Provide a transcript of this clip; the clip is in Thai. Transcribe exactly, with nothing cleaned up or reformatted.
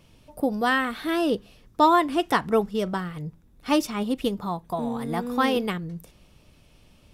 คุมว่าให้ป้อนให้กับโรงพยาบาลให้ใช้ให้เพียงพอก่อนแล้วค่อยนำ